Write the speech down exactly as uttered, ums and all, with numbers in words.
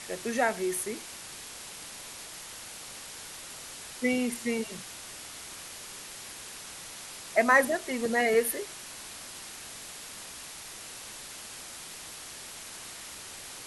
Que tu já visse? Sim, sim. É mais antigo, né, esse?